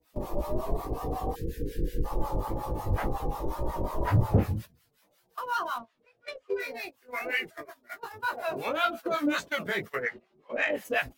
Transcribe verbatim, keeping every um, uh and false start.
Welcome, Mister Pickwick. Where's that?